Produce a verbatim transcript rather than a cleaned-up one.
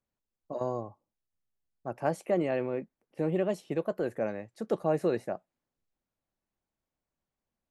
ああ。ま、確かにあれも手のひら返しひどかったですからね。ちょっとかわいそうでした。